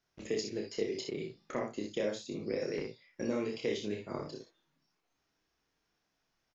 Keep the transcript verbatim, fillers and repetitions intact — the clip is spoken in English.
physical activity, practice jousting rarely, and only occasionally hunted.